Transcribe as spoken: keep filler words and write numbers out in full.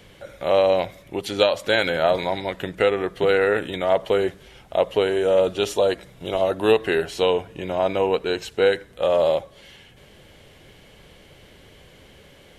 uh, which is outstanding. I, I'm a competitor player. You know, I play I play uh, just like, you know, I grew up here. So, you know, I know what to expect. Uh,